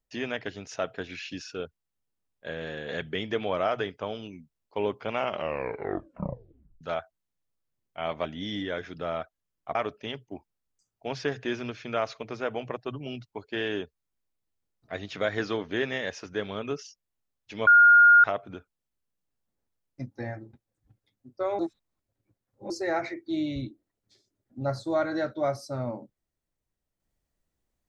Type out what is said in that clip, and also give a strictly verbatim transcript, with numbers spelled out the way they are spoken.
né, que a gente sabe que a justiça é, é bem demorada, então colocando a, a, a avalia, ajudar a parar o tempo, com certeza no fim das contas é bom para todo mundo, porque a gente vai resolver, né, essas demandas de uma rápida. Entendo. Então, você acha que na sua área de atuação